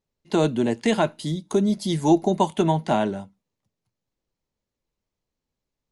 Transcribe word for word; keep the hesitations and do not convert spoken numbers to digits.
Méthode de la thérapie cognitivo-comportementale.